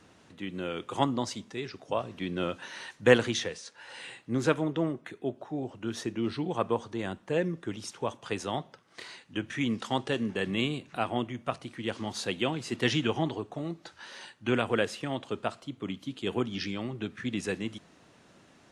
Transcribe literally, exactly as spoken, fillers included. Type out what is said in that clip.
d'une grande densité, je crois, et d'une belle richesse. Nous avons donc, au cours de ces deux jours, abordé un thème que l'histoire présente depuis une trentaine d'années a rendu particulièrement saillant. Il s'est agi de rendre compte de la relation entre partis politiques et religions depuis les années